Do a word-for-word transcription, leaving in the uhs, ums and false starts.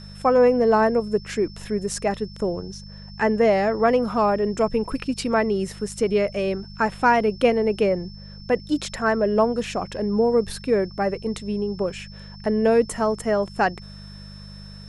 following the line of the troop through the scattered thorns, and there, running hard and dropping quickly to my knees for steadier aim, I fired again and again, but each time a longer shot and more obscured by the intervening bush, and no telltale thud